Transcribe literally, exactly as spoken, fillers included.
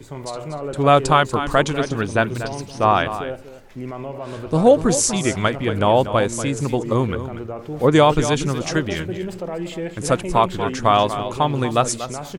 to allow time for prejudice and resentment to subside. The whole proceeding might be annulled by a seasonable omen, or the opposition of a tribune, and such popular trials were commonly less